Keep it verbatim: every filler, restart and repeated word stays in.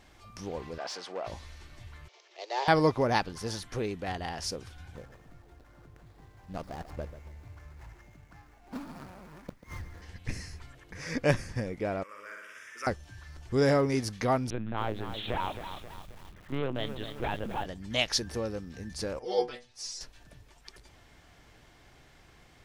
Brawl with us as well. And now have a look at what happens. This is pretty badass. So, not that, but. Got up. It's like, who the hell needs guns and knives and shout? Real men just grab them by the necks and throw them into orbits.